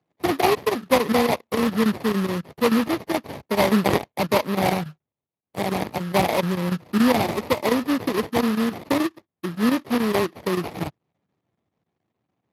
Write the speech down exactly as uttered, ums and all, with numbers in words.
For those that don't know what agency means, can you just explain that a bit more um, of what it means? Yeah, it's an agency. It's when you think you can locate